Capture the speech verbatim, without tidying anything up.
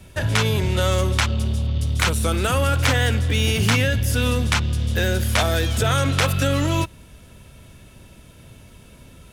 Cause I know I can't be here too if I jumped off the roof.